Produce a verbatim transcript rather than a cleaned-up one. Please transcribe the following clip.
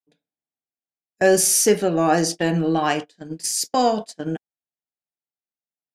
as civilized, enlightened, Spartan